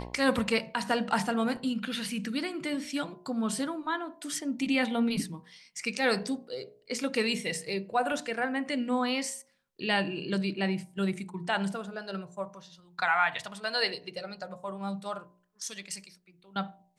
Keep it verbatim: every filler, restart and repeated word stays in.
Claro, porque hasta el, hasta el momento, incluso si tuviera intención, como ser humano, tú sentirías lo mismo. Es que, claro, tú, eh, es lo que dices, eh, cuadros que realmente no es la, lo, di- la dif- lo dificultad. No estamos hablando a lo mejor, pues eso, de un Caravaggio. Estamos hablando de, literalmente, a lo mejor un autor ruso, yo que sé, que hizo, pintó una